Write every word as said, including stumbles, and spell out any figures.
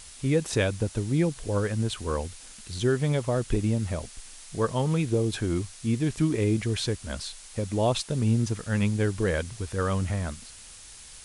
He had said that the real poor in this world, deserving of our pity and help, were only those who, either through age or sickness, had lost the means of earning their bread with their own hands.